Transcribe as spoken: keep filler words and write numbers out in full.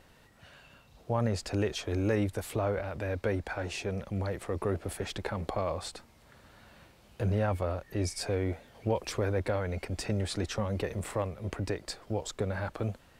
One is to literally leave the float out there, be patient and wait for a group of fish to come past. And the other is to watch where they're going and continuously try and get in front and predict what's going to happen.